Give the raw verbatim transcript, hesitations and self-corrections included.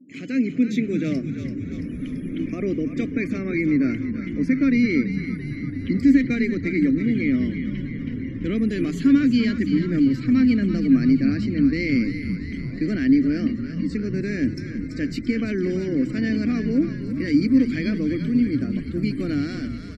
가장 이쁜 친구죠. 바로 넓적백 사막입니다. 어, 색깔이 민트 색깔이고 되게 영롱해요. 여러분들 막 사마귀한테 물리면 뭐 사막이 난다고 많이들 하시는데 그건 아니고요. 이 친구들은 진짜 직계발로 사냥을 하고 그냥 입으로 갉아먹을 뿐입니다. 막 독이 있거나